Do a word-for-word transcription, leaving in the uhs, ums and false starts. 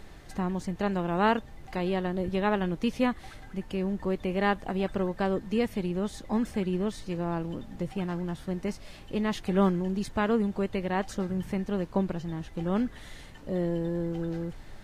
Estábamos entrando a grabar, caía la, llegaba la noticia de que un cohete Grad había provocado diez heridos, once heridos, llegaba, decían algunas fuentes, en Ashkelon. Un disparo de un cohete Grad sobre un centro de compras en Ashkelon. Eh,